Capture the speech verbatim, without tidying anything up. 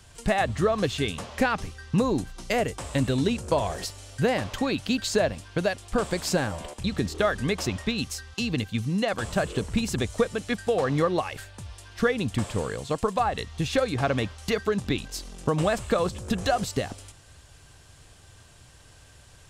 Pad drum machine. Copy, move, edit, and delete bars. Then tweak each setting for that perfect sound. You can start mixing beats even if you've never touched a piece of equipment before in your life. Training tutorials are provided to show you how to make different beats, from West Coast to dubstep.